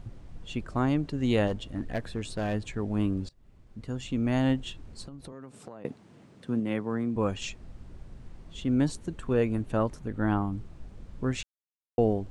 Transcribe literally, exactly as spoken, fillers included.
She climbed to the edge and exercised her wings until she managed some sort of flight to a neighboring bush. She missed the twig and fell to the ground, where she was cold.